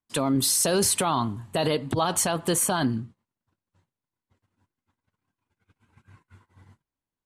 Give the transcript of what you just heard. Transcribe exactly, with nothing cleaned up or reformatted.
storm so strong that it blots out the sun.